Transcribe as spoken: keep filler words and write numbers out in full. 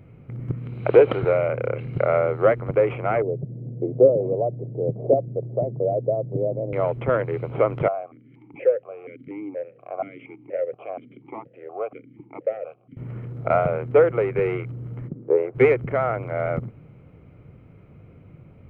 This is a, a recommendation I would be very reluctant to accept, but frankly, I doubt we have any alternative. And sometime shortly, Dean and, and I should have a chance to talk to you with it, about it. Uh, thirdly, the the Viet Cong uh,